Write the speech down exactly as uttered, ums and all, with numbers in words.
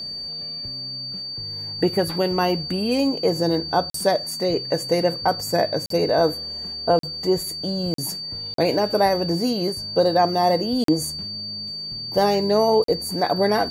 Because when my being is in an upset state, a state of upset, a state of, of dis-ease, right? Not that I have a disease, but I'm not at ease, then I know it's not, we're not